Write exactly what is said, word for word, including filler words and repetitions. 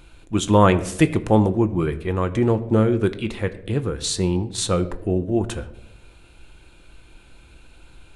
was lying thick upon the woodwork, and I do not know that it had ever seen soap or water.